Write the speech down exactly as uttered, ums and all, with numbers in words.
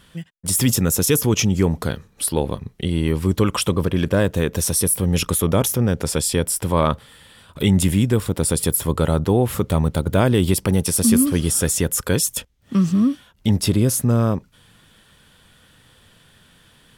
Действительно, соседство очень емкое слово. И вы только что говорили, да, это, это соседство межгосударственное, это соседство индивидов, это соседство городов там и так далее. Есть понятие соседства, mm-hmm. есть соседскость. Mm-hmm. Интересно,